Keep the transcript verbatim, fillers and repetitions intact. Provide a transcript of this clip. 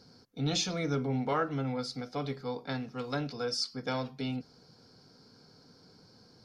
Initially the bombardment was methodical and relentless without being